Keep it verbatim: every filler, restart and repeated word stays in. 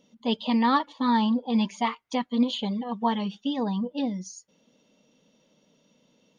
They cannot find an exact definition of what a feeling is.